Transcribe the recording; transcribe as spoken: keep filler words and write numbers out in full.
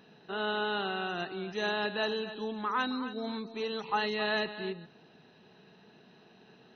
جادلتم عنهم في الحياة